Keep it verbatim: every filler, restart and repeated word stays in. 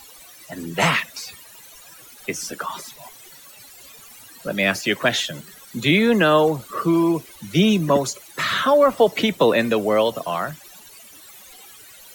And that is the gospel. Let me ask you a question. Do you know who the most powerful people in the world are?